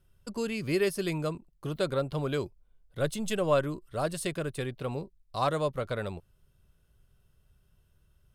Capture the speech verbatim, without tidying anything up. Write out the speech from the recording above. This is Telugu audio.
కందుకూరి వీరేశలింగం కృత గ్రంథములు రచించినవారు రాజశేఖర చరిత్రము ఆరవ ప్రకరణము.